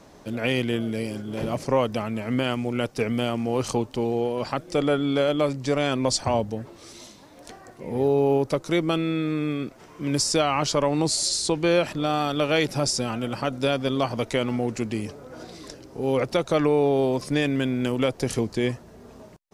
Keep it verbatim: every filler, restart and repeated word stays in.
العيلة، الأفراد يعني عمامه ولاد عمامه وإخوته حتى للجيران لأصحابه. وتقريبا من الساعة عشرة ونص الصبح لغاية هسه يعني لحد هذه اللحظة كانوا موجودين، واعتقلوا اثنين من أولاد إخوتي.